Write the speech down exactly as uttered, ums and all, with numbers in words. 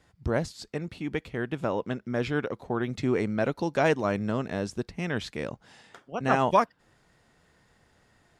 breasts and pubic hair development measured according to a medical guideline known as the Tanner scale. What now, the fuck?